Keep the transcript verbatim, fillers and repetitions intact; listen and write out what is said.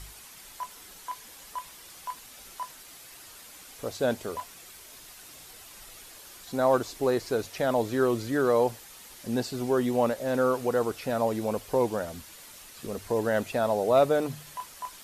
Press enter. So now our display says channel zero zero, and this is where you want to enter whatever channel you want to program. So you want to program channel eleven.